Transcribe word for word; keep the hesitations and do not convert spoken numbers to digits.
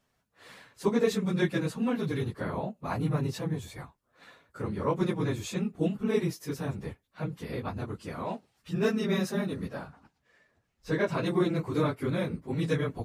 소개되신 분들께는 선물도 드리니까요. 많이 많이 참여해주세요. 그럼 여러분이 보내주신 봄 플레이리스트 사연들 함께 만나볼게요. 빛나님의 사연입니다. 제가 다니고 있는 고등학교는 봄이 되면